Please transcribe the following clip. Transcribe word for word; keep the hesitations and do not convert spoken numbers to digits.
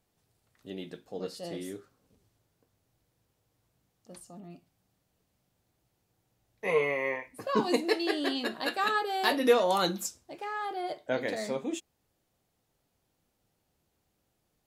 You need to pull Which this to you. This one, right? That was mean. I got it. I had to do it once. I got it. Okay, so who's...